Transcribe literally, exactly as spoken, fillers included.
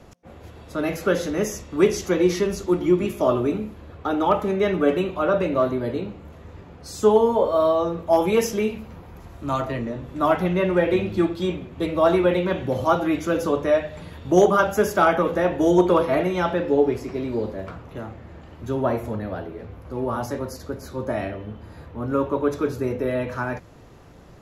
So next question is, which traditions would you be following? A North Indian wedding or a Bengali wedding? So uh, obviously North Indian. North Indian wedding, क्योंकि Bengali wedding में बहुत rituals होते हैं. बो भात से start होता है. बो तो है नहीं यहाँ पे. बो basically वो होता है क्या, जो वाइफ होने वाली है, तो वहाँ से कुछ कुछ होता है. उन लोग को कुछ कुछ देते हैं खाना.